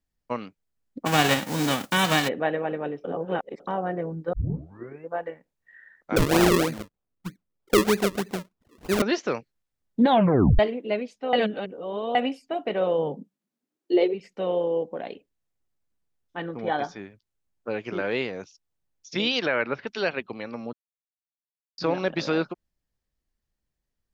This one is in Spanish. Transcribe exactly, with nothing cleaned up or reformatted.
Un. Vale, un dos. Ah, vale, vale, vale, vale. Solo una vez. Ah, vale, un dos. Vale. ¿Lo has visto? No, no. La he visto, la he visto, pero la he visto por ahí. Anunciada. Como que sí, para que sí. La veas. Sí, sí, la verdad es que te la recomiendo mucho. Son la episodios verdad.